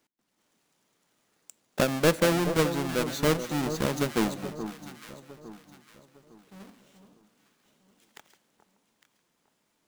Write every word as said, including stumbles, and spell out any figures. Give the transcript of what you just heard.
També fou un dels inversors inicials de Facebook.